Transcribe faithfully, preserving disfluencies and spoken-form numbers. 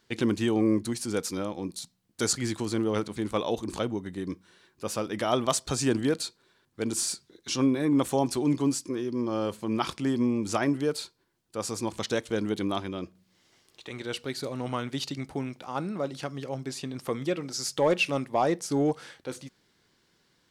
Reglementierungen durchzusetzen. Ja? Und das Risiko sehen wir halt auf jeden Fall auch in Freiburg gegeben. Dass halt egal, was passieren wird, wenn es schon in irgendeiner Form zu Ungunsten eben äh, vom Nachtleben sein wird, dass das noch verstärkt werden wird im Nachhinein. Ich denke, da sprichst du auch nochmal einen wichtigen Punkt an, weil ich habe mich auch ein bisschen informiert und es ist deutschlandweit so, dass die